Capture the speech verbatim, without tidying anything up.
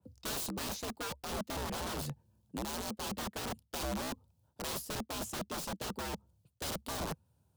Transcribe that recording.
त्यस वर्षको अन्तिम रोज नयाँ पाटेका तम्बु र शेर्पा सेतीसितको तरकिब